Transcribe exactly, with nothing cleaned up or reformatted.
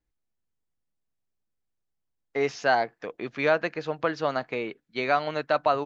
Exacto. Y fíjate que son personas que llegan a una etapa